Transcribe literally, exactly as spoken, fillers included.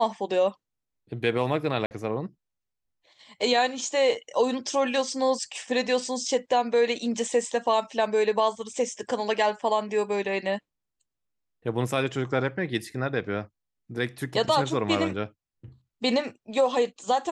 mahvoluyor. E, Bebe olmakla ne alakası var onun? E yani işte oyunu trollüyorsunuz, küfür ediyorsunuz chatten böyle ince sesle falan filan böyle bazıları sesli kanala gel falan diyor böyle hani. Ya bunu sadece çocuklar yapmıyor ki, yetişkinler de yapıyor. Direkt Türk Ya kitlesinde daha bir sorun çok var benim bence. benim yo hayır zaten